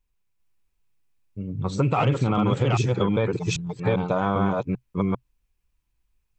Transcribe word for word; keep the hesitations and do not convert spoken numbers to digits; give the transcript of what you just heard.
مم. اصل انت عارفني انا ما بحبش الجوابات، يعني فاهم انت.